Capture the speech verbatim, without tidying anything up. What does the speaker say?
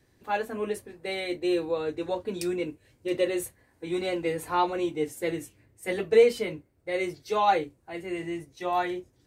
Father, Son, Holy Spirit, they they uh, they walk in union. Yeah, there is union, there is harmony, there is celebration, there is joy. I say there is joy,